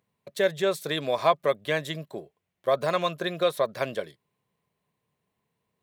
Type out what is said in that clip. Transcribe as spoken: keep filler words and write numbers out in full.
ଆଚାର୍ଯ୍ୟ ଶ୍ରୀ ମହାପ୍ରଜ୍ଞଜୀଙ୍କୁ ପ୍ରଧାନମନ୍ତ୍ରୀଙ୍କ ଶ୍ରଦ୍ଧାଞ୍ଜଳି ।